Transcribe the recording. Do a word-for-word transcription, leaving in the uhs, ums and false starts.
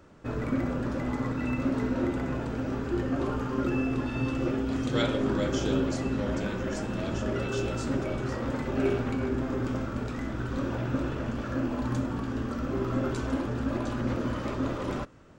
threat of a red shell is more dangerous than the actual red shell sometimes.